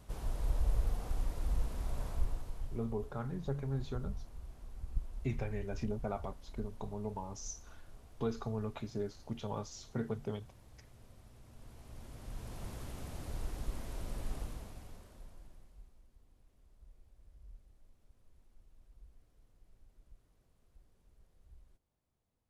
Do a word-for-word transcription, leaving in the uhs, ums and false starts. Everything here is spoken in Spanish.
Los volcanes, ya que mencionas, y también las Islas Galápagos, que son como lo más, pues como lo que se escucha más frecuentemente.